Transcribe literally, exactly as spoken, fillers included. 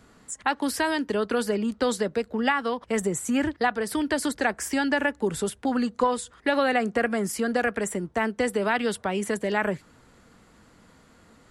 acusado entre otros delitos de peculado, es decir, la presunta sustracción de recursos públicos, luego de la intervención de representantes de varios países de la región.